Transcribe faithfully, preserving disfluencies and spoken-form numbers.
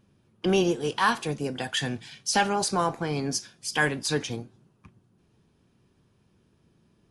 Immediately after the abduction, several small planes started searching.